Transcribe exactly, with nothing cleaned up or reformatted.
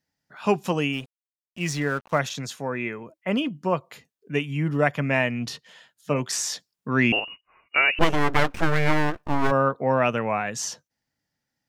hopefully easier questions for you. Any book that you'd recommend folks read, whether about career or or otherwise?